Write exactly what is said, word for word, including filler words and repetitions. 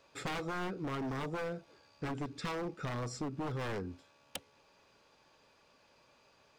father, my mother, and the town castle behind.